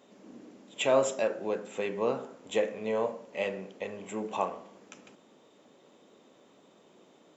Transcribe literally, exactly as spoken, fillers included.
Charles Edward Faber, Jack Neo and Andrew Phang